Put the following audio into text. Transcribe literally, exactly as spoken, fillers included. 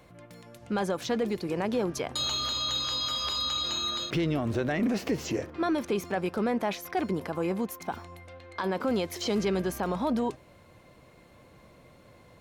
Mazowsze debiutuje na giełdzie. Pieniądze na inwestycje. Mamy w tej sprawie komentarz skarbnika województwa. A na koniec wsiądziemy do samochodu